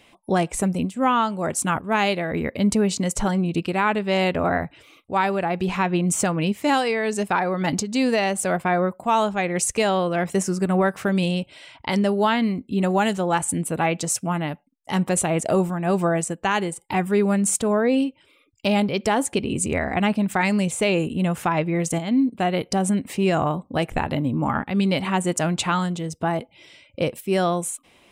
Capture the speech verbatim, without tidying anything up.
like something's wrong or it's not right, or your intuition is telling you to get out of it, or why would I be having so many failures if I were meant to do this, or if I were qualified or skilled, or if this was going to work for me. And the one, you know, one of the lessons that I just want to emphasize over and over is that that is everyone's story, and it does get easier. And I can finally say, you know, five years in, that it doesn't feel like that anymore. I mean, it has its own challenges, but it feels